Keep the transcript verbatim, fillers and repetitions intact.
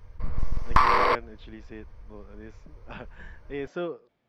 okay, I can't actually say it no at least okay so